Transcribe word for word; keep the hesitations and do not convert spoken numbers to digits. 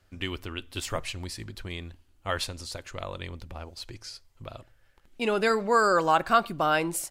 to do with the re- disruption we see between our sense of sexuality and what the Bible speaks about. You know, there were a lot of concubines